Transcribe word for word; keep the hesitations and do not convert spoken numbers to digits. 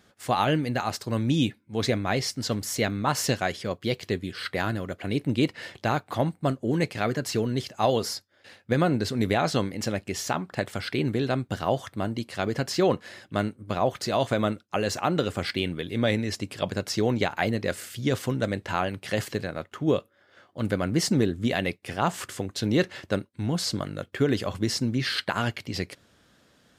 Vor allem in der Astronomie, wo es ja meistens um sehr massereiche Objekte wie Sterne oder Planeten geht, da kommt man ohne Gravitation nicht aus. Wenn man das Universum in seiner Gesamtheit verstehen will, dann braucht man die Gravitation. Man braucht sie auch, wenn man alles andere verstehen will. Immerhin ist die Gravitation ja eine der vier fundamentalen Kräfte der Natur. Und wenn man wissen will, wie eine Kraft funktioniert, dann muss man natürlich auch wissen, wie stark diese Kraft ist.